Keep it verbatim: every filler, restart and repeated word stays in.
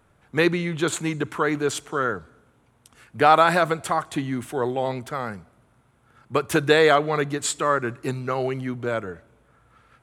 Maybe you just need to pray this prayer. God, I haven't talked to you for a long time, but today I want to get started in knowing you better.